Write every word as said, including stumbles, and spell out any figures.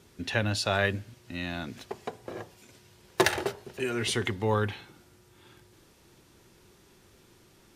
antenna side and the other circuit board.